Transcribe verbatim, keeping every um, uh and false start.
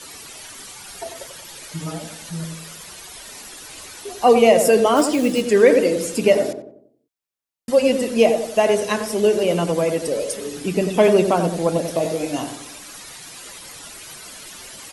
Oh yeah, so last year we did derivatives to get what you do. Yeah, that is absolutely another way to do it. You can totally find the coordinates by doing that.